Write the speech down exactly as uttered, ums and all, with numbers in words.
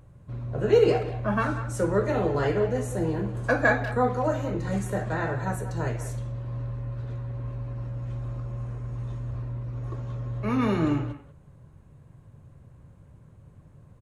of the video. Uh-huh. So we're gonna ladle this in. Okay. Girl, go ahead and taste that batter. How's it taste? Mmm.